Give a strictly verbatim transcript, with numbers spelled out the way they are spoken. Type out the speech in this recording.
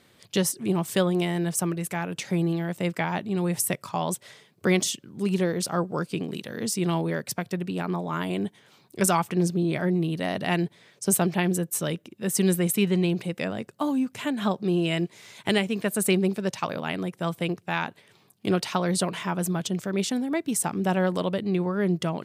just, you know, filling in if somebody's got a training or if they've got, you know, we have sick calls. Branch leaders are working leaders. You know, we're expected to be on the line as often as we are needed. And so sometimes it's like, as soon as they see the name tag, they're like, oh, you can help me. And, and I think that's the same thing for the teller line. Like they'll think that, you know, tellers don't have as much information. There might be some that are a little bit newer and don't